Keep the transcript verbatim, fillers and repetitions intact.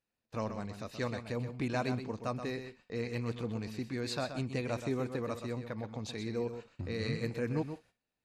Nuestras organizaciones, que es un pilar importante eh, en nuestro municipio, esa integración y vertebración que hemos conseguido eh, entre el núcleo